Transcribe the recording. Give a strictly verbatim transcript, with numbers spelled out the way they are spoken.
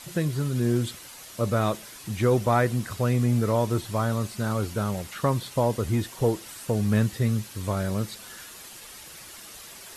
things in the news about Joe Biden claiming that all this violence now is Donald Trump's fault, that he's, quote, fomenting violence.